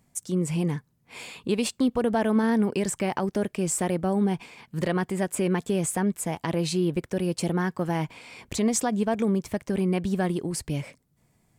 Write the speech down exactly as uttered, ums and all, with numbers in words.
Stín zhyna. Jevištní podoba románu irské autorky Sary Baume v dramatizaci Matěje Samce a režii Viktorie Čermákové přinesla divadlu Meat Factory nebývalý úspěch.